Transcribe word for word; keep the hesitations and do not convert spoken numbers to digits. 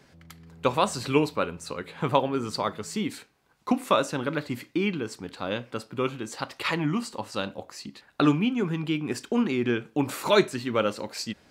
Doch was ist los bei dem Zeug? Warum ist es so aggressiv? Kupfer ist ja ein relativ edles Metall, das bedeutet, es hat keine Lust auf sein Oxid. Aluminium hingegen ist unedel und freut sich über das Oxid.